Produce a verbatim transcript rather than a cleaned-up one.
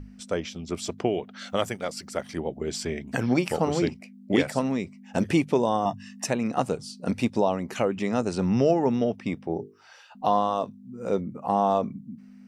stations of support. And I think that's exactly what we're seeing. And week on week, week yes. on week. And people are telling others, and people are encouraging others. And more and more people are, uh, are